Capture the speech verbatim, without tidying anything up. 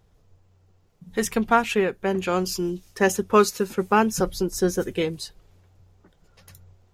His compatriot Ben Johnson tested positive for banned substances at the Games.